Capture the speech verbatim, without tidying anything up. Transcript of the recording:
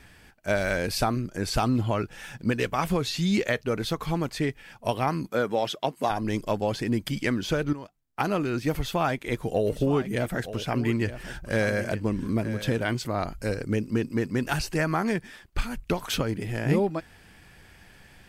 øh, sammen, øh, sammenhold. Men det er bare for at sige, at når det så kommer til at ramme øh, vores opvarmning og vores energi, jamen så er det noget anderledes. Jeg forsvarer ikke Eko overhovedet. Jeg er faktisk på samme linje, øh, at man, man må tage et ansvar. Øh, men, men, men, men altså, der er mange paradokser i det her, ikke? Jo, man